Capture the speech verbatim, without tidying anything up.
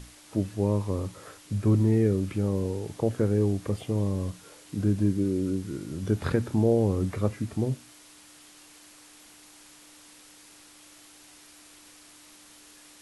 pouvoir euh, donner euh, ou bien euh, conférer aux patients euh, des, des, des, des traitements euh, gratuitement.